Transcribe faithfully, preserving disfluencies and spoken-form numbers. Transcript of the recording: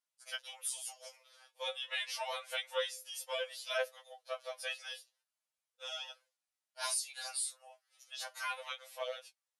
Doom zu suchen, wann die Main Show anfängt, weil ich es diesmal nicht live geguckt habe tatsächlich. Äh, was, wie kannst du nur? Ich habe Karneval gefeiert.